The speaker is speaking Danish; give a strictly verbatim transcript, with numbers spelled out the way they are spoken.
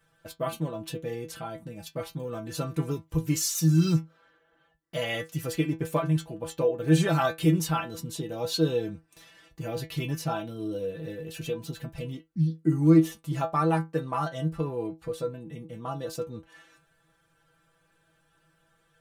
er spørgsmål om tilbagetrækning, er spørgsmål om, ligesom du ved, på vis side af de forskellige befolkningsgrupper står der. Det synes jeg har kendetegnet sådan set også, øh, det har også kendetegnet øh, Socialdemokratiets kampagne i øvrigt. De har bare lagt den meget an på, på sådan en, en, en meget mere sådan